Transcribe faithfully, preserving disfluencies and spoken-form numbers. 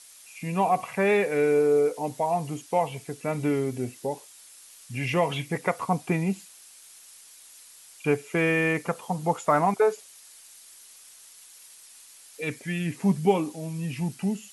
Sinon, après, euh, en parlant de sport, j'ai fait plein de, de sports. Du genre, j'ai fait quatre ans de tennis, j'ai fait quatre ans de boxe thaïlandaise, et puis football, on y joue tous.